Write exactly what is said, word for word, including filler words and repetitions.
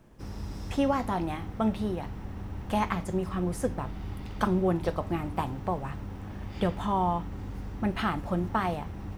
พี่ว่าตอนเนี้ยบางทีอ่ะแกอาจจะมีความรู้สึกแบบกังวลเกี่ยวกับงานแต่งเปล่าวะเดี๋ยวพอมันผ่านพ้นไปอ่ะ